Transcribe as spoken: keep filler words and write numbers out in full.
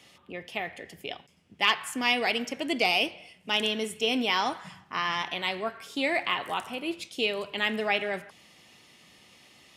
your character to feel. That's my writing tip of the day. My name is Danielle, uh, and I work here at Wattpad H Q, and I'm the writer of